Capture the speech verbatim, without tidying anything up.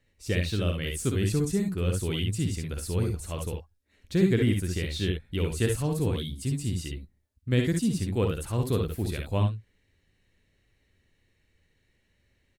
显示了每次维修间隔所应进行的所有操作。这个例子显示有些操作已经进行，每个进行过的操作的复选框